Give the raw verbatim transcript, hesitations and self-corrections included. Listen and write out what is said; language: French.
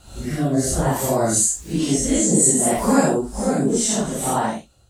e-commerce platforms, because businesses that grow, grow with Shopify.